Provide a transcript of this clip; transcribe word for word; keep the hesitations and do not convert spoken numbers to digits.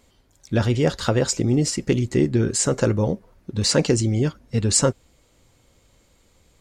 La rivière traverse les municipalités de Saint-Alban, de Saint-Casimir et de Saint